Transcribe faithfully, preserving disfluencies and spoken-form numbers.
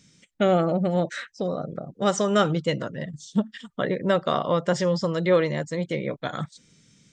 うん、そうなんだ。まあ、そんなん見てんだね。あれ、なんか、私もその料理のやつ見てみようかな。